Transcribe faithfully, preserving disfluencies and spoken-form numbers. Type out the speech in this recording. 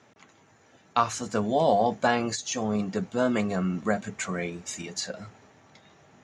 After the war, Banks joined the Birmingham Repertory Theatre.